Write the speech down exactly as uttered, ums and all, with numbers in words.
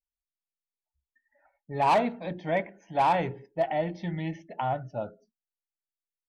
Life attracts life, the alchemist answered.